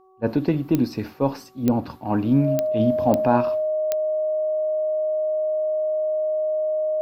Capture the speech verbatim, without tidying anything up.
La totalité de ses forces y entre en ligne et y prend part.